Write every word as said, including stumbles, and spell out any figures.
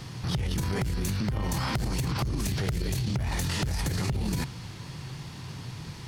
Yeah, you baby, no, no, you're groovy, baby. Back, back, I'm on.